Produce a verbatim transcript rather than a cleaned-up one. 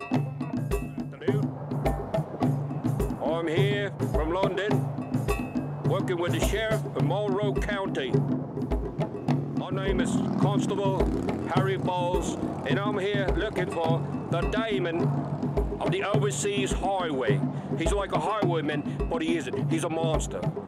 I'm here from London, working with the Sheriff of Monroe County. My name is Constable Harry Bowles, and I'm here looking for the Damon of the overseas highway. He's like a highwayman, but he isn't. He's a monster.